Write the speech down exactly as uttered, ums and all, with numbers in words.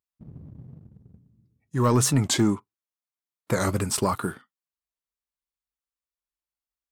You are listening to The Evidence Locker.